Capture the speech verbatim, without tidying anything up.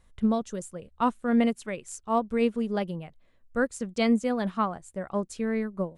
tumultuously, off for a minute's race, all bravely legging it. Burks of Denzil and Hollis, their ulterior goal.